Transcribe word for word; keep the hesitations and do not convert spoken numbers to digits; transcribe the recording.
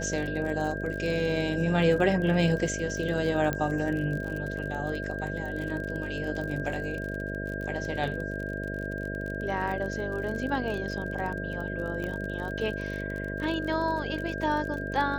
hacerle, ¿verdad? Porque mi marido, por ejemplo, me dijo que sí o sí le va a llevar a Pablo en, en otro lado y capaz le hablen a tu marido también para que para hacer algo. Claro, seguro. Encima que ellos son re amigos luego, Dios mío, que... Ay no, él me estaba contando